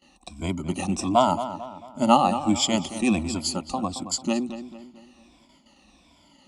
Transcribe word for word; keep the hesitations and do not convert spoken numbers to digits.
The Weber began to laugh, and I, who shared the feelings of Sir Thomas, exclaimed,